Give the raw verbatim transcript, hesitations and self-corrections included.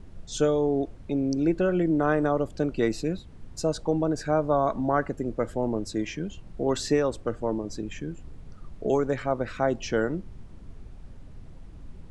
So in literally nine out of ten cases, SaaS companies have uh, marketing performance issues or sales performance issues, or they have a high churn,